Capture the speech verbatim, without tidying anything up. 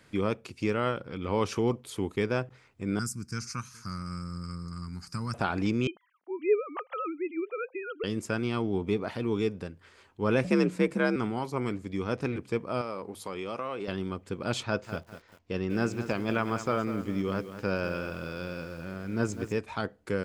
فيديوهات كتيرة اللي هو شورتس وكده، الناس بتشرح آه، محتوى تعليمي أربعين ثانية وبيبقى حلو جدا. ولكن مم. الفكرة ان معظم الفيديوهات اللي بتبقى قصيرة يعني ما بتبقاش هادفة. يعني الناس بتعملها مثلا فيديوهات آه، ناس بتضحك